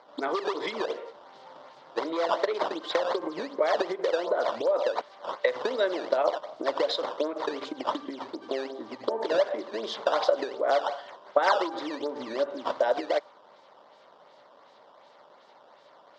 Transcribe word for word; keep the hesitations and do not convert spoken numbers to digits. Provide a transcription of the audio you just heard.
na rodovia, M S trezentos e cinquenta e sete sobre o Rio Guaíba, Ribeirão das Botas. É fundamental, né, que essa ponte seja substituída por pontes de concreto e com espaço adequado para o desenvolvimento do Estado e da